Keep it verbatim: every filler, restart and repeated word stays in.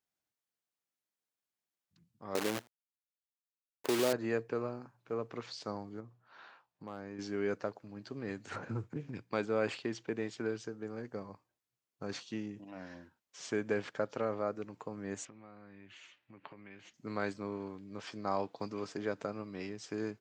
Olha, pularia pela, pela profissão, viu? Mas eu ia estar com muito medo. Mas eu acho que a experiência deve ser bem legal. Acho que É. você deve ficar travado no começo, mas no começo, mas no, no final, quando você já tá no meio, você